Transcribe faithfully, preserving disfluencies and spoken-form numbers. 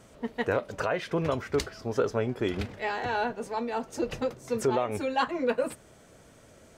Der, drei Stunden am Stück, das muss er erstmal hinkriegen. Ja, ja, das war mir auch zu, zu, zum zu Teil lang. zu lang. Das